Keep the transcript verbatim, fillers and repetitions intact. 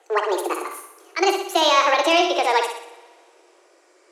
what makes the best of us. I'm going to say uh, Hereditary because I like